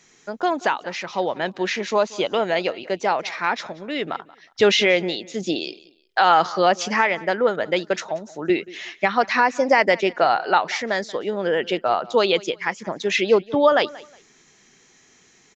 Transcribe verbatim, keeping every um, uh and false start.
嗯，更早的时候，我们不是说写论文有一个叫查重率嘛，就是你自己呃和其他人的论文的一个重复率。然后他现在的这个老师们所用的这个作业检查系统，就是又多了